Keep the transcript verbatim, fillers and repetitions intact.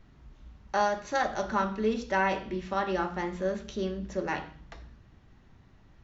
a third accomplice died before the offenders came to light